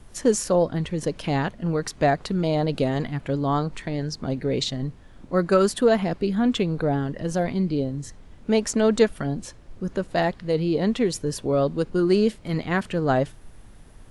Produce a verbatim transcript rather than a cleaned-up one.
His soul enters a cat and works back to man again after long transmigration, or goes to a happy hunting ground as our Indians, makes no difference with the fact that he enters this world with belief in afterlife